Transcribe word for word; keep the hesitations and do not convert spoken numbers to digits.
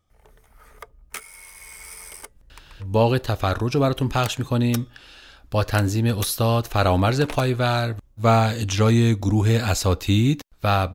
باغ تفرج رو براتون پخش میکنیم با تنظیم استاد فرامرز پایور و اجرای گروه اساتید و